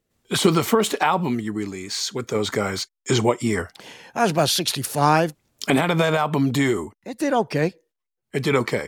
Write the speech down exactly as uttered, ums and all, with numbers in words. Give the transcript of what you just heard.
So the first album you release with those guys is what year? That was about sixty-five. And how did that album do? It did okay. It did okay.